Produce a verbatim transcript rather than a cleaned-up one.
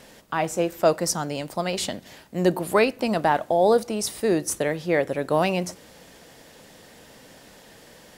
I say focus on the inflammation. And the great thing about all of these foods that are here, that are going into